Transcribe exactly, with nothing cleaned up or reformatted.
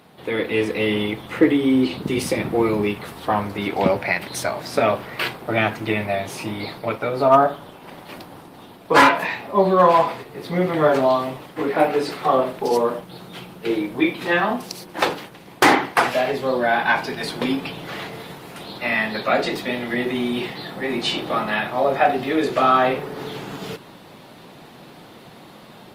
there is a pretty decent oil leak from the oil pan itself. So we're gonna have to get in there and see what those are. But overall, it's moving right along. We've had this car for a week now. That is where we're at after this week. And the budget's been really, really cheap on that. All I've had to do is buy